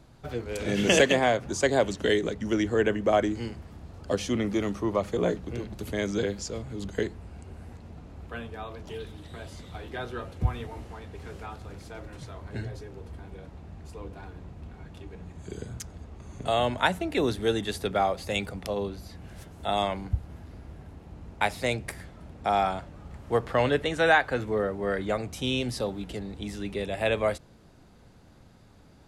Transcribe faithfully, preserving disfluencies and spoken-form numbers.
And the second half, the second half was great. Like, you really heard everybody. Mm. Our shooting did improve, I feel like, with, mm. the, with the fans there. So it was great. Brendan Gallivan, Daily Press. Uh, you guys were up twenty at one point. They cut down to like seven or so. How are you guys able to kind of slow it down and uh, keep it in? Yeah. Um, I think it was really just about staying composed. Um, I think uh, we're prone to things like that because we're we're a young team, so we can easily get ahead of ourselves.